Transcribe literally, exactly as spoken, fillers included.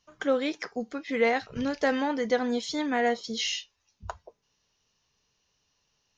Folkloriques ou populaires, notamment des derniers films à l'affiche.